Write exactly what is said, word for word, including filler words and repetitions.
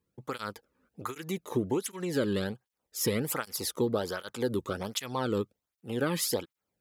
उपरांत गर्दी खूबच उणी जाल्ल्यान सॅन फ्रांसिस्को बाजारांतल्या दुकानांचे मालक निराश जाले.